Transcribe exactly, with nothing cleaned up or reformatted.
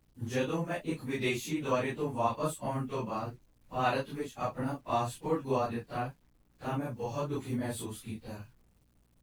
ਜਦੋਂ ਮੈਂ ਇੱਕ ਵਿਦੇਸ਼ੀ ਦੌਰੇ ਤੋਂ ਵਾਪਸ ਆਉਣ ਤੋਂ ਬਾਅਦ ਭਾਰਤ ਵਿੱਚ ਆਪਣਾ ਪਾਸਪੋਰਟ ਗੁਆ ਦਿੱਤਾ ਤਾਂ ਮੈਂ ਬਹੁਤ ਦੁਖੀ ਮਹਿਸੂਸ ਕੀਤਾ।